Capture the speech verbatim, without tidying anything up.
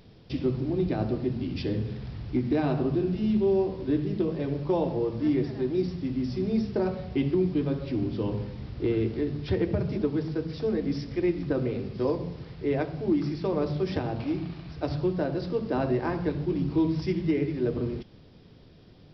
Il comunicato che dice: il teatro dell'Ivo Relito è un covo di estremisti di sinistra e dunque va chiuso. E, cioè, è partita questa azione di screditamento eh, a cui si sono associati, ascoltate, ascoltate, anche alcuni consiglieri della provincia.